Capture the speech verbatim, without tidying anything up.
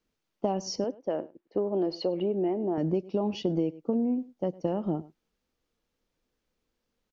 Tassotte tourne sur lui-même, déclenche des commutateurs.